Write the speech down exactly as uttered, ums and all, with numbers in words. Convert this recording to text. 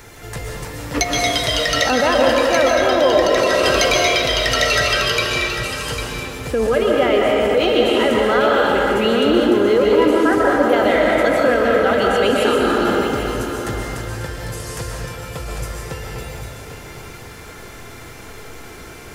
Oh, that was so cool. So what do you guys think? I love the green, blue, and purple together. Let's put our little doggy's face on.